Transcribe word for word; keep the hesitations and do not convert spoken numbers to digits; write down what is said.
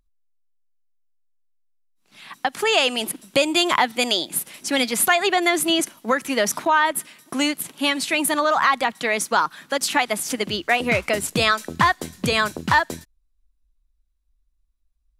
A plie means bending of the knees. So you want to just slightly bend those knees, work through those quads, glutes, hamstrings, and a little adductor as well. Let's try this to the beat right here. It goes down, up, down, up.